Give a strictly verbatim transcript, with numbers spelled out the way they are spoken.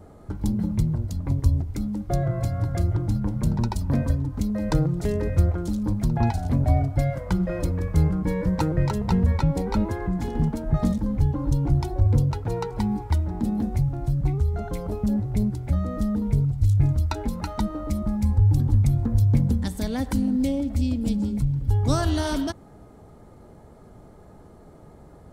Asalatu